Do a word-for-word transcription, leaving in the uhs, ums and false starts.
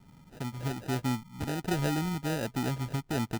han, han siger sådan, hvordan kan det have længe med det, at du egentlig ikke bliver en